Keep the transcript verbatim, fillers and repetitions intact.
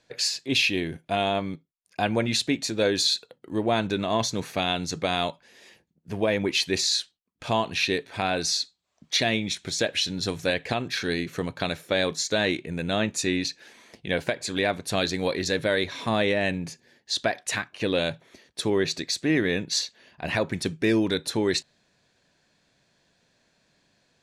issue. Um, and when you speak to those Rwandan Arsenal fans about the way in which this partnership has changed perceptions of their country from a kind of failed state in the nineties, you know, effectively advertising what is a very high-end, spectacular tourist experience and helping to build a tourist